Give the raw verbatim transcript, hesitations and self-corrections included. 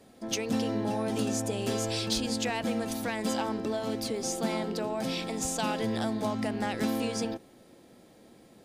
Drinking more these days. She's driving with friends on blow to a slam door and sodden unwelcome at refusing